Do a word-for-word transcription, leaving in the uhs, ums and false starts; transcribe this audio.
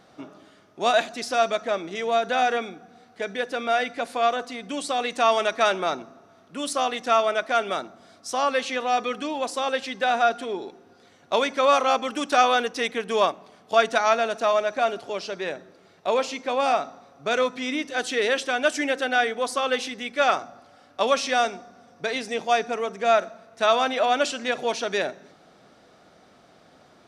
واحتسابكم هیوادارم کە بێتە مای کەفارەتی دوو ساڵی تاوانەکانمان دوو ساڵی تاوانەکانمان ساڵێکی ڕابردوو و ساڵێکی داهاتوو ئەوەی کەوا ڕابردوو تاوانت تێ کردووە خوای تەعالا لە تاوانەکانت خۆشە بێ ئەوەشی کەوا بەرەو پیریت ئەچێ هێشتا نەچوینەتە ناوی بۆ ساڵێکی دیکە ئەوەشیان بە ئیزنی خوای پەروەردگار تاوانی ئەوانەشت لێ خۆشە بێ